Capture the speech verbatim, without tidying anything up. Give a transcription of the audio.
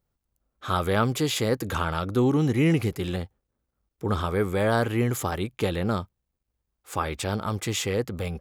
हांवें आमचें शेत घाणाक दवरून रीण घेतिल्लें, पूण हांवें वेळार रीण फारीक केलें ना. फायच्यान आमचें शेत बँकेन